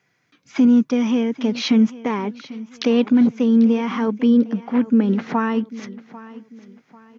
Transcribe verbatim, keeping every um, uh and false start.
Senator Hill captions that statement saying there have been a good many fights.